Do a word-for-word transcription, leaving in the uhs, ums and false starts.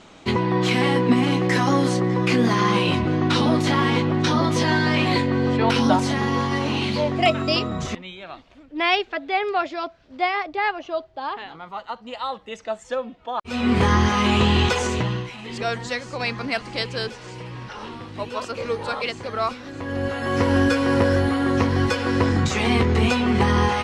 Chemicals collide. Hold tight, hold tight. tjugoåtta. trettio. tjugonio va? Nej, för den var tjugoåtta. Det där var tjugoåtta. Ja, men för att ni alltid ska sumpa. Vi ska försöka komma in på en helt okej tid. Hoppas att blodsockret ska bra.